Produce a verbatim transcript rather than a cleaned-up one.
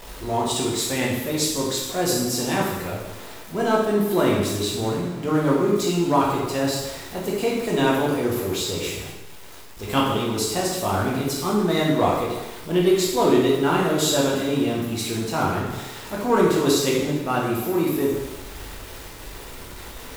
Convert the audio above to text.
launched to expand Facebook's presence in Africa, went up in flames this morning during a routine rocket test at the Cape Canaveral Air Force Station. The company was test firing its unmanned rocket when it exploded at nine oh seven a m Eastern Time, according to a statement by the forty-fifth